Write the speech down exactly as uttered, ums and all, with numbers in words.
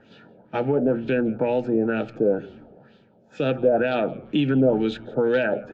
I wouldn't have been ballsy enough to sub that out, even though it was correct.